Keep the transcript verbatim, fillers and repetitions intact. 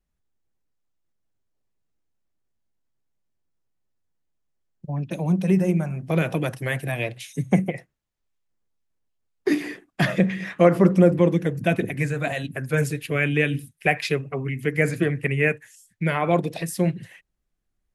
وانت وانت ليه دايما طالع طبقه اجتماعيه كده يا غالي؟ هو الفورتنايت برضو كانت بتاعت الاجهزه بقى الادفانسد شويه، اللي هي الفلاج شيب او الجهاز فيه امكانيات، مع برضو تحسهم